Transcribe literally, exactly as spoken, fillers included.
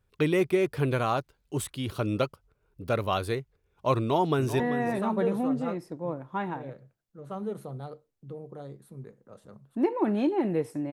قلعے کے کھنڈرات، اس کی خندق، دروازے اور نو منزل